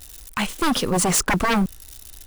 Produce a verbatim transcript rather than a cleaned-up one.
I think it was Escabron.